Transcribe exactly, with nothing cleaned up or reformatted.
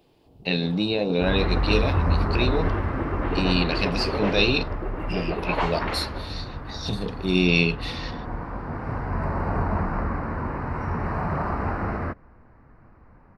el día y el horario que quiera, me inscribo y la gente se junta ahí y, y jugamos. Y